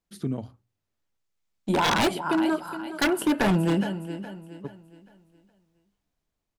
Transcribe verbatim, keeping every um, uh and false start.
Du noch? Ja, ich ja, bin noch ich bin ganz lebendig. lebendig.